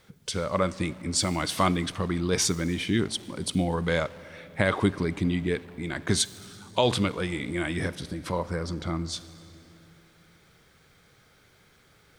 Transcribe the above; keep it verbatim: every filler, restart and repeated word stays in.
I don't think in some ways funding's probably less of an issue. It's it's more about how quickly can you get, you know, because ultimately, you know, you have to think five thousand tonnes